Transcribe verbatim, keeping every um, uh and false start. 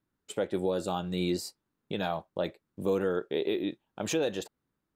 perspective was on these, you know, like voter, it, it, I'm sure that just